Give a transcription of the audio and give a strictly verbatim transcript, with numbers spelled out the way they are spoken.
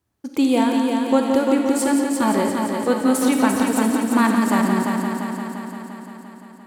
स्तुतिया पद्म विभूषण आरो पद्मश्री बान्थाजों मान होजादों।